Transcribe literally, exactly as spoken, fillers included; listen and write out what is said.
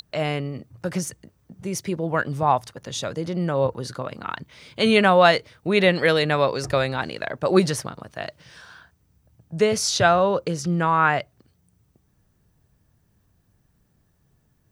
and because these people weren't involved with the show. They didn't know what was going on. And you know what? We didn't really know what was going on either, but we just went with it. This show is not